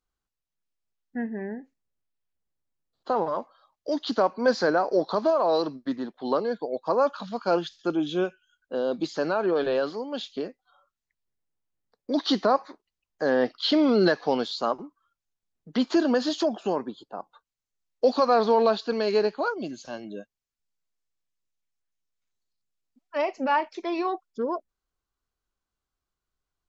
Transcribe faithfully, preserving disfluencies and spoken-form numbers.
Hı hı. Tamam. O kitap mesela o kadar ağır bir dil kullanıyor ki, o kadar kafa karıştırıcı e, bir senaryo ile yazılmış ki, o kitap, e, kimle konuşsam bitirmesi çok zor bir kitap. O kadar zorlaştırmaya gerek var mıydı sence? Evet, belki de yoktu.